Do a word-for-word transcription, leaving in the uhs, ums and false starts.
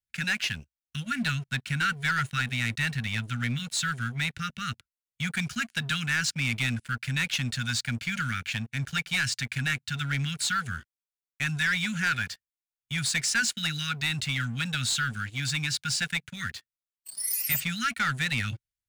Connection. A window that cannot verify the identity of the remote server may pop up. You can click the Don't Ask Me Again for connection to this computer option and click Yes to connect to the remote server. And there you have it. You've successfully logged into your Windows server using a specific port. If you like our video,